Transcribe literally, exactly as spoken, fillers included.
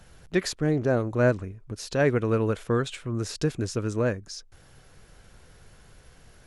Dick sprang down gladly, but staggered a little at first from the stiffness of his legs.